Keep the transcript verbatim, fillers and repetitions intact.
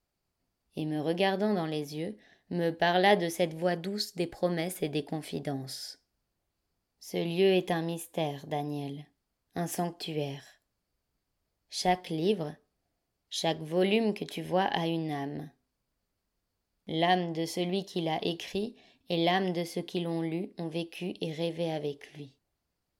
Et me regardant dans les yeux, me parla de cette voix douce des promesses et des confidences. Ce lieu est un mystère, Daniel, un sanctuaire. Chaque livre, chaque volume que tu vois a une âme. L'âme de celui qui l'a écrit et l'âme de ceux qui l'ont lu ont vécu et rêvé avec lui.